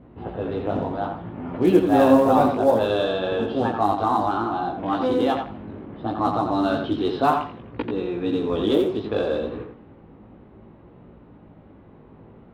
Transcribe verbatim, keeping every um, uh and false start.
Ça fait déjà combien? Oui, depuis vingt-trois. Ça fait cinquante ans, hein, pour ainsi dire. cinquante ans qu'on a quitté ça, les bénévoliers, puisque